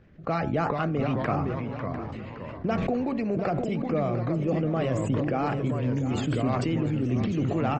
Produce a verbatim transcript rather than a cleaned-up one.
ya Amerika. Na Congo démocratique, gouvernement ya sika et demi société lui le kilo kola